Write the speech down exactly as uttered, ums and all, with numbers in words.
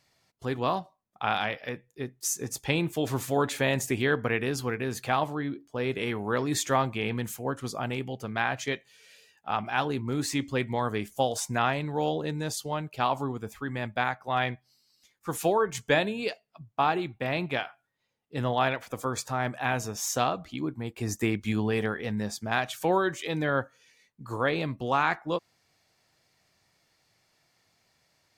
played well. I it, it's it's painful for Forge fans to hear, but it is what it is. Calvary played a really strong game, and Forge was unable to match it. Um, Ali Musi played more of a false nine role in this one. Calvary with a three-man back line. For Forge, Benny Badibanga in the lineup for the first time as a sub. He would make his debut later in this match. Forge in their gray and black look.